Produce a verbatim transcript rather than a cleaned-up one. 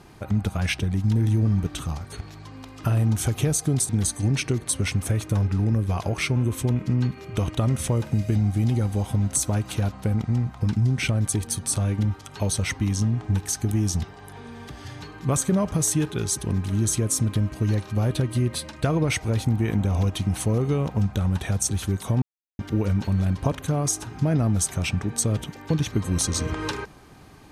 im dreistelligen Millionenbetrag. Ein verkehrsgünstiges Grundstück zwischen Vechta und Lohne war auch schon gefunden, doch dann folgten binnen weniger Wochen zwei Kehrtwenden und nun scheint sich zu zeigen, außer Spesen nichts gewesen. Was genau passiert ist und wie es jetzt mit dem Projekt weitergeht, darüber sprechen wir in der heutigen Folge und damit herzlich willkommen im O M Online Podcast. Mein Name ist Kaschen Dutzert und ich begrüße Sie.